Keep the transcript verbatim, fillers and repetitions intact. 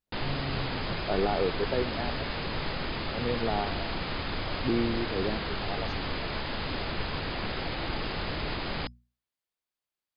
phải là ở phía tây Nghệ An, cho nên là đi thời gian thì khá là